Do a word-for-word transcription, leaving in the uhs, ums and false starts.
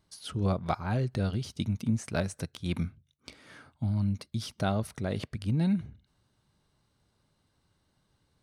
zur Wahl der richtigen Dienstleister geben. Und ich darf gleich beginnen.